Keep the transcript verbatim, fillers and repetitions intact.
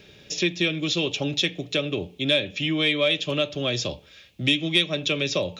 스트리트 연구소 정책국장도 이날 브이오에이와의 전화통화에서 미국의 관점에서